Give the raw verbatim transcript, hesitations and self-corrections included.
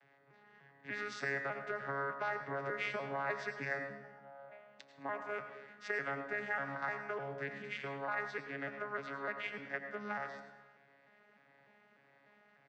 Jesus saith unto her, Thy brother shall rise again. Martha saith unto him, I know that he shall rise again in the resurrection at the last